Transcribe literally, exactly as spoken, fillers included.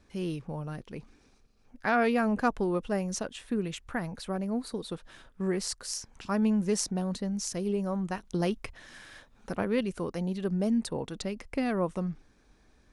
He more likely. Our young couple were playing such foolish pranks, running all sorts of risks, climbing this mountain, sailing on that lake, that I really thought they needed a mentor to take care of them.